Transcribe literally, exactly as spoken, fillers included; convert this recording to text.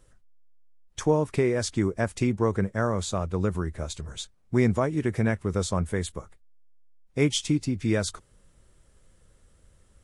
twelve K S Q F T Broken Arrow S A delivery customers, we invite you to connect with us on Facebook. H T T P S